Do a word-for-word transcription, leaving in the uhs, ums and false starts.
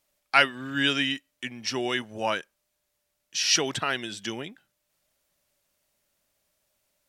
I really enjoy what Showtime is doing.